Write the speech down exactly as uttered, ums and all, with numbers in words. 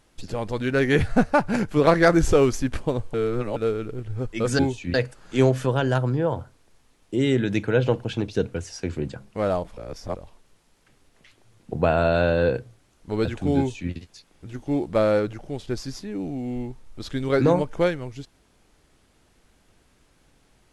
Si t'as entendu la guerre, faudra regarder ça aussi pendant euh, le, le, le... Exact. Et on fera l'armure et le décollage dans le prochain épisode. Voilà, c'est ça que je voulais dire. Voilà, on fera ça alors. Bon bah. Bon bah du coup. Du coup, bah du coup, on se laisse ici ou parce qu'il nous reste. Non. Il manque quoi? Il manque juste.